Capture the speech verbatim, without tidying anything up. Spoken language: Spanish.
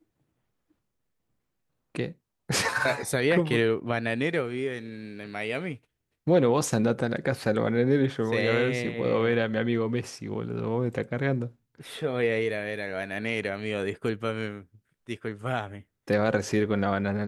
¿Qué? Sa- ¿Sabías que ¿Cómo? el bananero vive en, en Miami? Bueno, vos andate a la casa del bananero y yo voy a ver si puedo ver Sí. a mi amigo Messi, boludo. ¿Vos me estás cargando? Yo voy a ir a ver al bananero, amigo. Discúlpame, discúlpame. Te va a recibir con la banana